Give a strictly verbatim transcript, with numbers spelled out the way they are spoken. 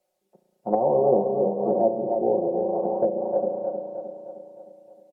An hour later, we had before us